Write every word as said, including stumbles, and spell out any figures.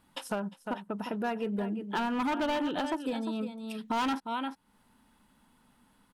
تحفة تحفة، بحبها جدا. انا النهارده بقى للاسف يعني هو انا